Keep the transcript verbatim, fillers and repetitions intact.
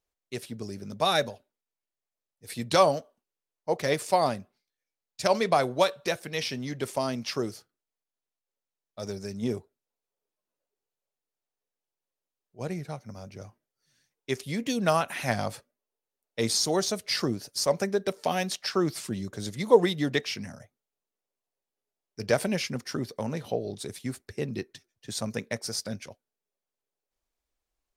if you believe in the Bible. If you don't, okay, fine. Tell me by what definition you define truth other than you. What are you talking about, Joe? If you do not have a source of truth, something that defines truth for you, because if you go read your dictionary, the definition of truth only holds if you've pinned it to something existential.